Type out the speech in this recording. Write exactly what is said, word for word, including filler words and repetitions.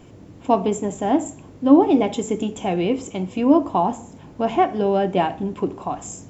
For businesses, lower electricity tariffs and fuel costs will help lower their input costs.